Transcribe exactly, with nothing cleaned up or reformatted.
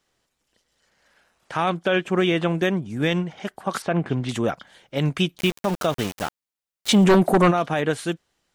다음 달 초로 예정된 유엔 핵 확산 금지 조약 엔피티 평가회의가 신종 코로나 바이러스